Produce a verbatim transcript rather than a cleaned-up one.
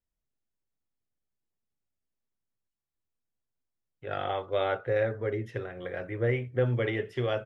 क्या बात है, बड़ी छलांग लगा दी भाई, एकदम बड़ी अच्छी बात